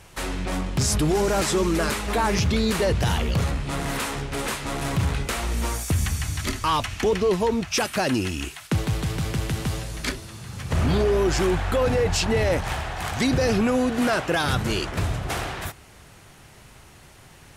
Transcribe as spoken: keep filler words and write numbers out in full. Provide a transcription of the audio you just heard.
S dôrazom na každý detail. A po dlhom čakaní môžu konečne vybehnúť na trávnik.